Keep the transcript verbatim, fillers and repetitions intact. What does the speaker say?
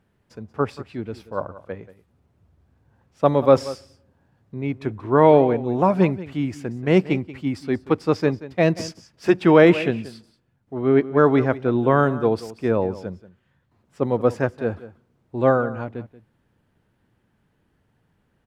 and persecute us for our faith. Some of us need to grow in loving peace and making peace, so He puts us in tense situations where we, where we have to learn those skills. And some of us have to learn how to